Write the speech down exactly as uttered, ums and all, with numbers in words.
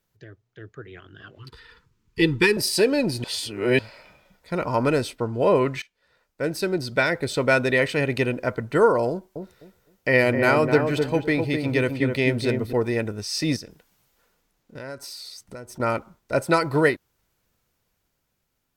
they're they're pretty on that one. In Ben Simmons, kind of ominous from Woj, Ben Simmons' back is so bad that he actually had to get an epidural, and, and now, now they're just they're hoping, just hoping he can get a few get games, few games in before in. the end of the season. That's that's not that's not great.